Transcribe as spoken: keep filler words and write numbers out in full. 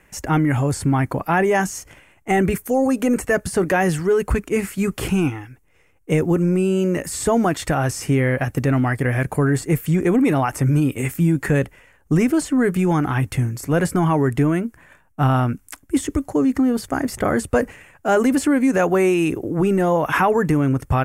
I'm your host, Michael Arias. And before we get into the episode, guys, really quick, if you can, it would mean so much to us here at the Dental Marketer headquarters. If you, it would mean a lot to me if you could leave us a review on iTunes. Let us know how we're doing. Um, it'd be super cool if you can leave us five stars, but uh, leave us a review. That way we know how we're doing with the podcast.